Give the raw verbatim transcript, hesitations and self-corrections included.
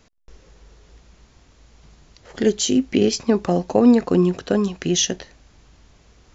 включи песню полковнику никто не пишет